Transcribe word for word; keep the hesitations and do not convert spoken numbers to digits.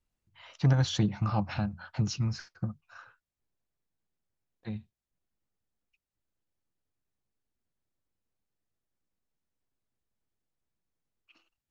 就那个水很好看，很清澈。对，